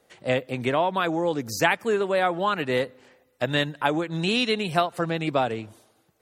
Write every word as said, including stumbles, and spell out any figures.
and, and get all my world exactly the way I wanted it, and then I wouldn't need any help from anybody.